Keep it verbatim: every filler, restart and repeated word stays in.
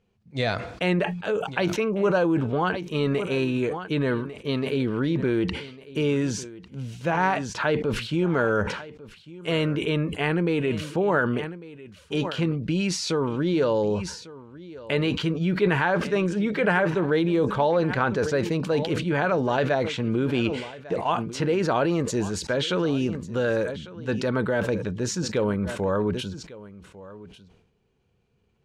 Yeah. And I, I think what I would want in a in a in a reboot is that type of humor, and in animated form, it can be surreal. And it can you can have things you can have the radio call-in contest. I think like if you had a live action movie, the, today's audiences, especially the the demographic that this is going for, which is